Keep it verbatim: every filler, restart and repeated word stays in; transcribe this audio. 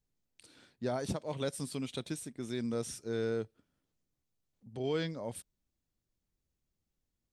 Ja, ich habe auch letztens so eine Statistik gesehen, dass äh, Boeing auf